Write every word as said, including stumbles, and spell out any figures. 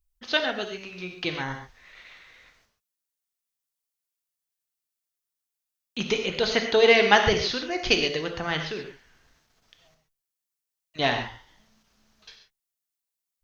Suena, pues, ¿qué, qué, qué más? Y te- entonces tú eres más del sur de Chile, ¿te gusta más el sur? Ya.